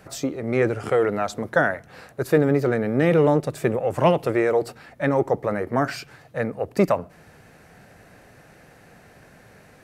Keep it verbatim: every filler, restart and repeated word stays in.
in meerdere geulen naast elkaar. Dat vinden we niet alleen in Nederland, dat vinden we overal op de wereld en ook op planeet Mars en op Titan.